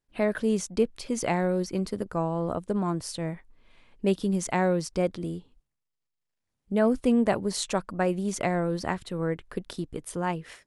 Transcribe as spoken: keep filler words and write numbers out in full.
Heracles dipped his arrows into the gall of the monster, making his arrows deadly. No thing that was struck by these arrows afterward could keep its life.